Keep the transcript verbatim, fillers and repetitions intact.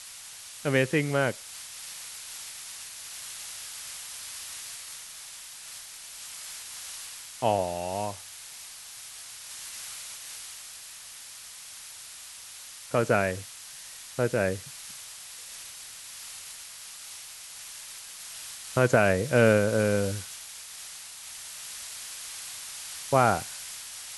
Amazing มากอ๋อเข้าใจเข้าใจเข้าใจเออเออว่า